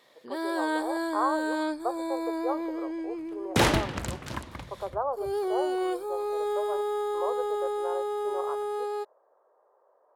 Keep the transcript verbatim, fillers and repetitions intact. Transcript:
podzielone, a już w dwa tysiące piątym roku w filmie Biontów pokazała, że w kręgu zainteresowań może się też znaleźć kino akcji,